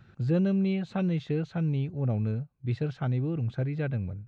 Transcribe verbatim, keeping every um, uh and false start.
जोनोमनि साननैसो साननि उनावनो बिसोर सानैबो रुंसारि जादोंमोन।